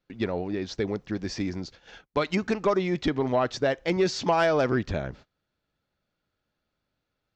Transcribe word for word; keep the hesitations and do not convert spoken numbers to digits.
you know, as they went through the seasons. But you can go to YouTube and watch that, and you smile every time.